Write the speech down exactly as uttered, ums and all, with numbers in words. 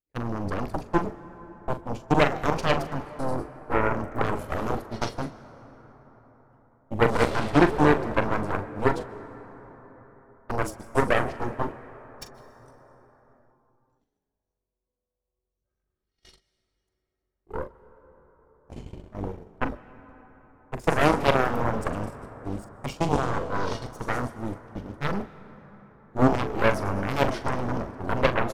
Verschiedene Hexereien, die bieten kann. Nun hat eher so eine Mehrheitsschlangen,